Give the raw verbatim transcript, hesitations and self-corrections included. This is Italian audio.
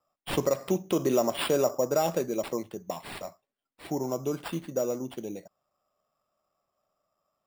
soprattutto della mascella quadrata e della fronte bassa. Furono addolciti dalla luce delle candele.